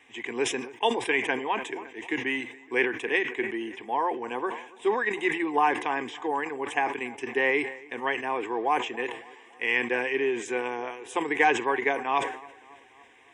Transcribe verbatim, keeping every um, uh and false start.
You can listen almost anytime you want to. It could be later today, it could be tomorrow, whenever. So we're going to give you live time scoring and what's happening today and right now as we're watching it. And uh, it is, uh, some of the guys have already gotten off